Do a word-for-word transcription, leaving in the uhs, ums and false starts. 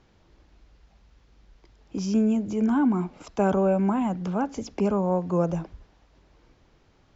зенит динамо второе мая двадцать первого года